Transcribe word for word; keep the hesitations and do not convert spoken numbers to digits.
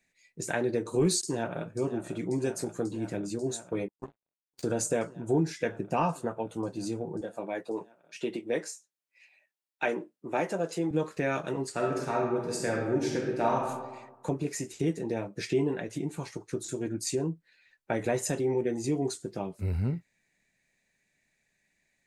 ist eine der größten Hürden für die Umsetzung von Digitalisierungsprojekten, sodass der Wunsch, der Bedarf nach Automatisierung und der Verwaltung stetig wächst. Ein weiterer Themenblock, der an uns herangetragen wird, ist der Wunsch, der Bedarf, Komplexität in der bestehenden I T-Infrastruktur zu reduzieren, bei gleichzeitigem Modernisierungsbedarf. Mhm.